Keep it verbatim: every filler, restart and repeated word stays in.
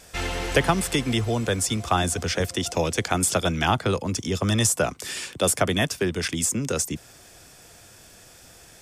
Der Kampf gegen die hohen Benzinpreise beschäftigt heute Kanzlerin Merkel und ihre Minister. Das Kabinett will beschließen, dass die